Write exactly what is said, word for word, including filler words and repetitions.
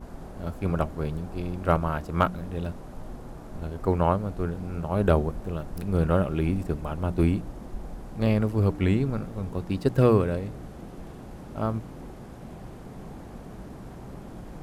uh, khi mà đọc về những cái drama trên mạng ấy, đấy là, là cái câu nói mà tôi nói ở đầu ấy, tức là những người nói đạo lý thì thường bán ma túy. Nghe nó vừa hợp lý mà nó còn có tí chất thơ ở đấy. um,